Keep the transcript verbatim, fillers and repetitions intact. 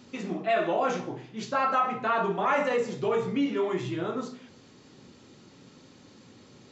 É lógico, está adaptado mais a esses dois milhões de anos